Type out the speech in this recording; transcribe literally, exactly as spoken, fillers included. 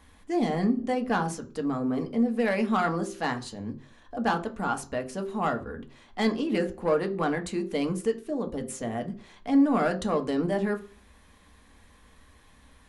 Then they gossiped a moment in a very harmless fashion about the prospects of Harvard, and Edith quoted one or two things that Philip had said, and Nora told them that her